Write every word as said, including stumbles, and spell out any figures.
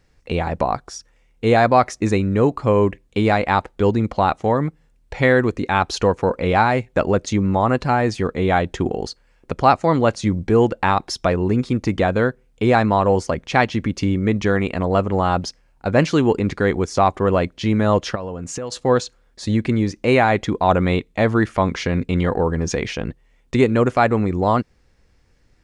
AIBox. AIBox is a no-code A I app building platform paired with the App Store for A I that lets you monetize your A I tools. The platform lets you build apps by linking together A I models like ChatGPT, Midjourney, and Eleven Labs. Eventually will integrate with software like Gmail, Trello, and Salesforce, so you can use A I to automate every function in your organization. To get notified when we launch,